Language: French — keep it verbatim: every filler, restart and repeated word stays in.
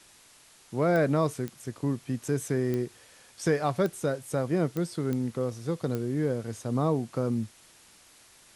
Ouais, non, c'est c'est cool. Puis, tu sais, c'est. c'est- En fait, ça, ça revient un peu sur une conversation qu'on avait eue euh, récemment où, comme.